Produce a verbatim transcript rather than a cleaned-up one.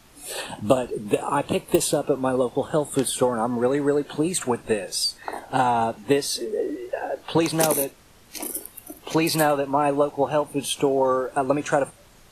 But th- I picked this up at my local health food store, and I'm really, really pleased with this. Uh, this, uh, please know that, please know that my local health food store. Uh, let me try to